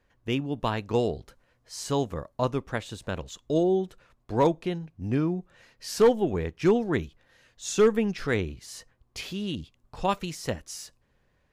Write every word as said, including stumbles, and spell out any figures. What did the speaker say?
They will buy gold, silver, other precious metals, old, broken, new, silverware, jewelry, serving trays, tea, coffee sets,